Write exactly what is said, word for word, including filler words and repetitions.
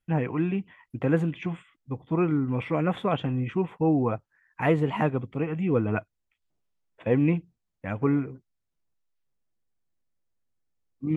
هيقول لي انت لازم تشوف دكتور المشروع نفسه عشان يشوف هو عايز الحاجه بالطريقه دي ولا لا. فاهمني؟ يعني كل